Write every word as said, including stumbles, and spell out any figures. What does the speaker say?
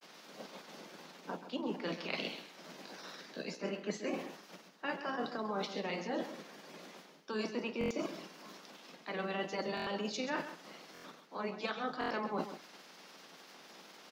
आपकी निकल के आई है। तो इस तरीके से हल्का हल्का मॉइस्चराइजर, तो इस तरीके से एलोवेरा जेल लगा लीजिएगा और यहाँ खत्म हो